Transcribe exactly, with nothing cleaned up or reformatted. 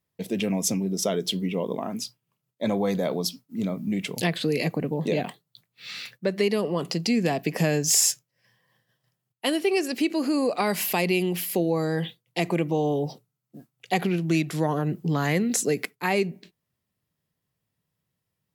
if the General Assembly decided to redraw the lines in a way that was, you know, neutral. Actually equitable. Yeah. yeah. But they don't want to do that because, and the thing is, the people who are fighting for equitable, equitably drawn lines, like I,